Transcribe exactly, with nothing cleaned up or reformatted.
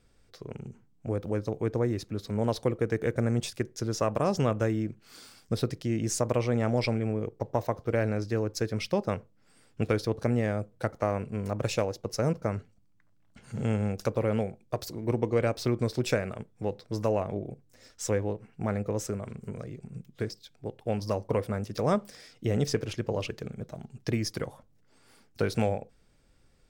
У этого, у, этого, у этого есть плюсы. Но насколько это экономически целесообразно, да и но все-таки из соображения, а можем ли мы по, по факту реально сделать с этим что-то. Ну, то есть вот ко мне как-то обращалась пациентка, которая, ну, абс- грубо говоря, абсолютно случайно вот сдала у своего маленького сына. И, то есть вот он сдал кровь на антитела, и они все пришли положительными, там, три из трех. То есть, ну,